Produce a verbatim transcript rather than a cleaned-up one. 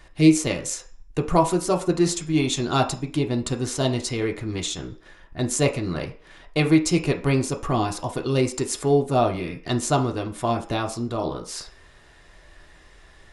He says, the profits of the distribution are to be given to the Sanitary Commission, and secondly, every ticket brings a price of at least its full value, and some of them five thousand dollars.